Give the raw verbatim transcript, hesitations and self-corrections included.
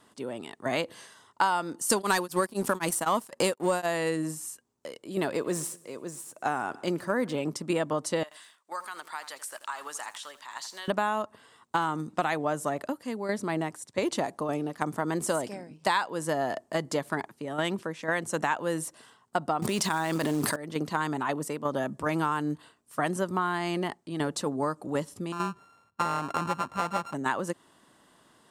doing it, right? Um, so when I was working for myself, it was, you know, it was it was uh, encouraging to be able to work on the projects that I was actually passionate about. Um, but I was like, okay, where's my next paycheck going to come from? And so like Scary. that was a, a different feeling for sure. And so that was a bumpy time, but an encouraging time. And I was able to bring on friends of mine, you know, to work with me um, on different projects. And that was a